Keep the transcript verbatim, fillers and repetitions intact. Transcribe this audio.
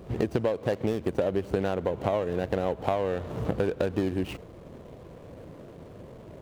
it's about technique. It's obviously not about power. You're not going to outpower a, a dude who's